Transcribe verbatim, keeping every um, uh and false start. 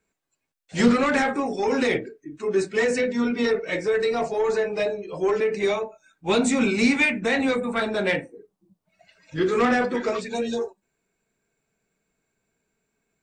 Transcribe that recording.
You do not have to hold it. To displace it, you will be exerting a force and then hold it here. Once you leave it, then you have to find the net field. You do not have to consider your